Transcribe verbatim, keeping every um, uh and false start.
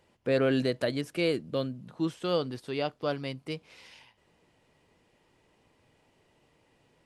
Pero el detalle es que don- justo donde estoy actualmente